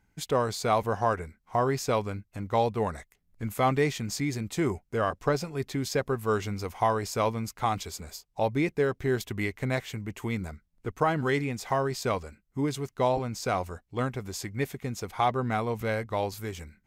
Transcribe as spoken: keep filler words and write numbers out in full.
Stars Salvor Hardin, Hari Seldon, and Gul Dornick. In Foundation Season two, there are presently two separate versions of Hari Seldon's consciousness, albeit there appears to be a connection between them. The Prime Radiance Hari Seldon, who is with Gul and Salvor, learnt of the significance of Haber Malovea Gul's vision.